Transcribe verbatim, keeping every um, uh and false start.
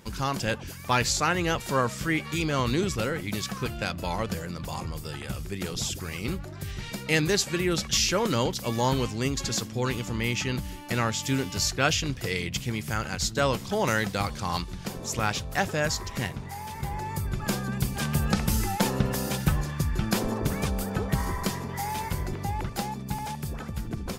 content by signing up for our free email newsletter. You can just click that bar there in the bottom of the uh, video screen. And this video's show notes, along with links to supporting information and our student discussion page, can be found at stellar culinary dot com slash F S ten.